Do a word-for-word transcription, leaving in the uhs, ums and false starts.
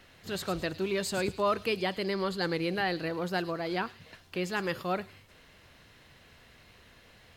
Nuestros contertulios hoy porque ya tenemos la merienda del Rebós de Alboraya, que es la mejor